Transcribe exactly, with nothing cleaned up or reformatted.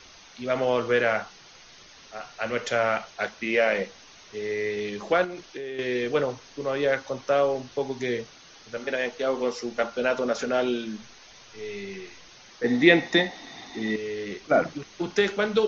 y vamos a volver a, a, a nuestras actividades. Eh, Juan, eh, bueno, tú nos habías contado un poco que, que también habían quedado con su campeonato nacional eh, pendiente. Eh, claro. ¿Ustedes cuándo,